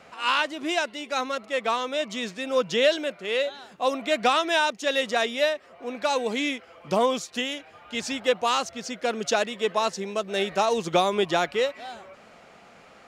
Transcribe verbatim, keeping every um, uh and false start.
आज भी अतीक अहमद के गांव में जिस दिन वो जेल में थे और उनके गांव में आप चले जाइए, उनका वही धौंस थी। किसी के पास, किसी कर्मचारी के पास हिम्मत नहीं था उस गांव में जाके